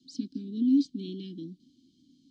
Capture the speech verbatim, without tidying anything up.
Sacabolas de helado.